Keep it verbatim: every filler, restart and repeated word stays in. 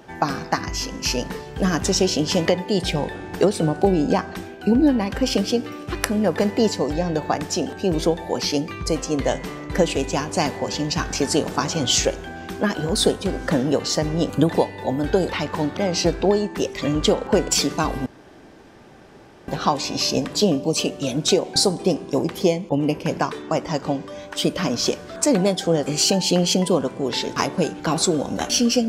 八大行星。那这些行星跟地球有什么不一样？有没有哪颗行星它可能有跟地球一样的环境？譬如说火星，最近的科学家在火星上其实有发现水。那有水就可能有生命。如果我们对太空认识多一点，可能就会启发我们的好奇心，进一步去研究，说不定有一天我们也可以到外太空去探险。这里面除了星星星座的故事，还会告诉我们星星